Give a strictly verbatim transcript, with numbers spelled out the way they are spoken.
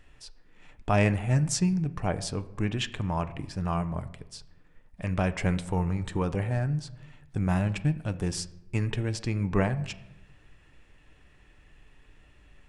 By enhancing the price of British commodities in our markets, and by transforming to other hands the management of this interesting branch